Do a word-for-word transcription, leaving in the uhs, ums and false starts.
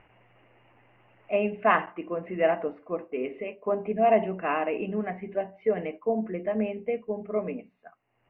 È infatti considerato scortese continuare a giocare in una situazione completamente compromessa.